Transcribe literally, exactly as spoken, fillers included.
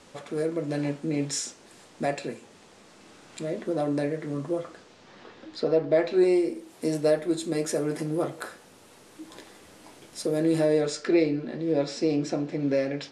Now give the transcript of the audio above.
software, but then it needs battery, right? Without that it won't work. So that battery is that which makes everything work. So when you have your screen and you are seeing something there, it's